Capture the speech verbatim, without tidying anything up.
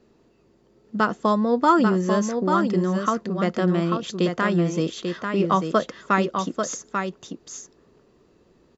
But for mobile but users for mobile who want to know how to better manage data usage, we offered five tips. five tips.